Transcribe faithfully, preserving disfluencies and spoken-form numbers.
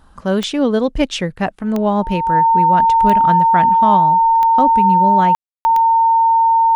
close you a little picture cut from the wallpaper we want to put on the front hall, hoping you will like it.